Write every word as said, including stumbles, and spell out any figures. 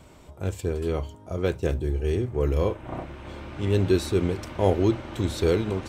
inférieur à vingt et un degrés. Voilà, ils viennent de se mettre en route tout seuls, donc